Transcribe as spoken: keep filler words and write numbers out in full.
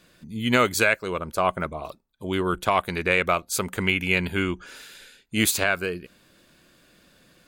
You know exactly what I'm talking about. We were talking today about some comedian who used to have the